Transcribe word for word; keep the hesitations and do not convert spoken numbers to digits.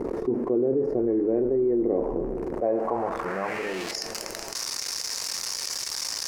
Sus colores son el verde y el rojo, tal como su nombre dice.